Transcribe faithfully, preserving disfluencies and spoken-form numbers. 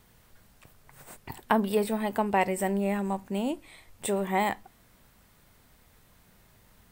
अब ये जो है कंपैरिजन ये हम अपने जो है